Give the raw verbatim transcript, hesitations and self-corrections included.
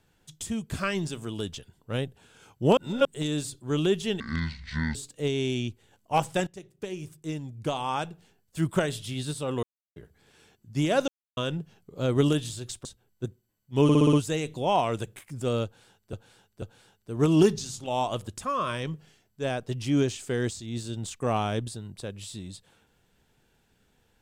two kinds of religion, right? One is religion is just a authentic faith in God through Christ Jesus, our Lord and Savior. The other one, uh, religious expression, the Mosaic law, or the the the the the religious law of the time that the Jewish Pharisees and scribes and Sadducees